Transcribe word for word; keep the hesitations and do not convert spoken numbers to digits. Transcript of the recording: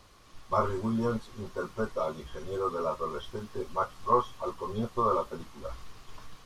Barry Williams interpreta al ingeniero del adolescente Max Frost al comienzo de la película.